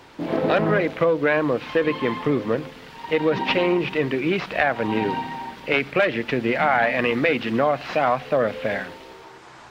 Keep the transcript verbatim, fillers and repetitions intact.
Under a program of civic improvement, it was changed into East Avenue, a pleasure to the eye and a major north-south thoroughfare.